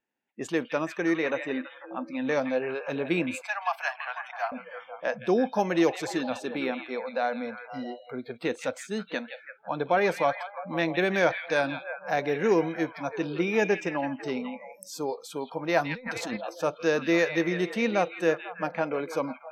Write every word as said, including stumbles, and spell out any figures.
I slutändan ska det ju leda till antingen löner eller vinster om man förändrar lite grann. Då kommer det också synas i B N P och därmed i produktivitetsstatistiken. Om det bara är så att mängder med möten äger rum utan att det leder till någonting så, så kommer det ändå inte synas. Så att det, det vill ju till att man kan då liksom